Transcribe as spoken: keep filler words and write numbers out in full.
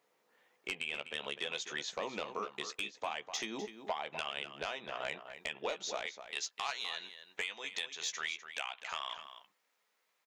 Indiana Family Dentistry's phone number is eight five two, five nine nine nine and website is I N family dentistry dot com.